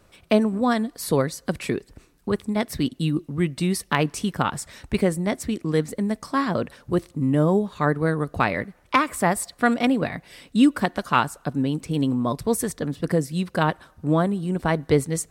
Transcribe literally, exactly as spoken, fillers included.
and one source of truth. With NetSuite, you reduce I T costs because NetSuite lives in the cloud with no hardware required, accessed from anywhere. You cut the cost of maintaining multiple systems because you've got one unified business